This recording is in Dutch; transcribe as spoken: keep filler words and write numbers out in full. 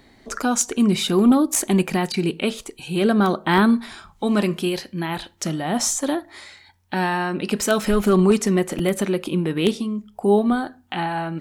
podcast in de show notes en ik raad jullie echt helemaal aan om er een keer naar te luisteren. Um, ik heb zelf heel veel moeite met letterlijk in beweging komen. Um,